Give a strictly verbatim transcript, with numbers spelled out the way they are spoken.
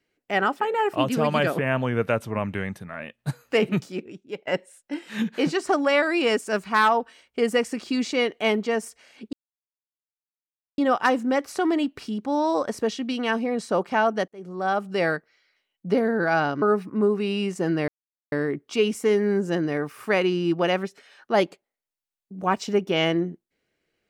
And I'll find out if you I'll do. I'll tell my don't. family that that's what I'm doing tonight. Thank you. Yes. It's just hilarious of how his execution and just, you know, I've met so many people, especially being out here in SoCal, that they love their, their um, movies and their, their Jasons and their Freddy, whatever. Like, watch it again.